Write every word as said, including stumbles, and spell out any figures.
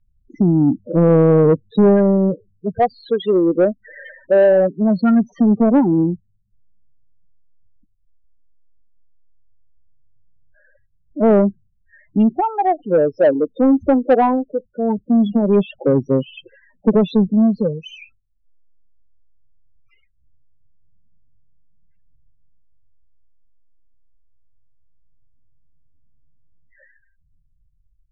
Sim, uh, que eu posso sugerir uh, na zona de Santarém. É. Então, maravilhoso. Olha, tu em Santarém que tu tens várias coisas. Tu gostas de museus?